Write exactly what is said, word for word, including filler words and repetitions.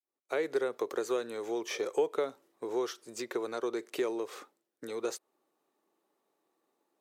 Айдра, по прозванию Волчье Око, вождь дикого народа келлов, не удостоился